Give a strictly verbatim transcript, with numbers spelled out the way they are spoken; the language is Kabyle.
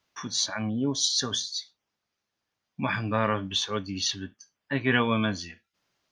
ألف وتسعمية وستة وستين. محمد عرف بسعود يسبد: agraw amaziɣ.